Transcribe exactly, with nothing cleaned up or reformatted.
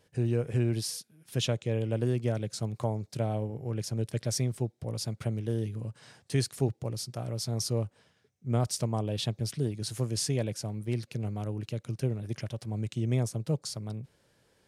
hur, hur försöker La Liga liksom kontra och, och liksom utveckla sin fotboll och sen Premier League och tysk fotboll och sånt där. Och sen så möts de alla i Champions League och så får vi se liksom vilken av de här olika kulturerna. Det är klart att de har mycket gemensamt också, men